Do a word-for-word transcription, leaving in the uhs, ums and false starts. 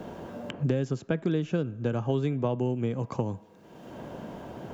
There is speculation that a housing bubble may occur.